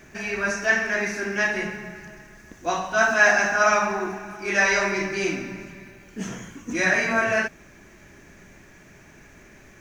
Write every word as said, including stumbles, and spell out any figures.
واستنى بسنته واقتفى أثره إلى يوم الدين. يا أيها الذين